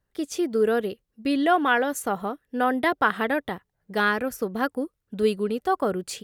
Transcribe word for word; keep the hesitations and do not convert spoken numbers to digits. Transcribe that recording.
କିଛି ଦୂରରେ ବିଲମାଳ ସହ ନଣ୍ଡା ପାହାଡ଼ଟା ଗାଁର ଶୋଭାକୁ ଦ୍ଵିଗୁଣିତ କରୁଛି ।